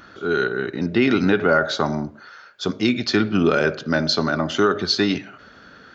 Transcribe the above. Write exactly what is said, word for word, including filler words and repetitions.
øh, en del netværk, som, som ikke tilbyder, at man som annoncør kan se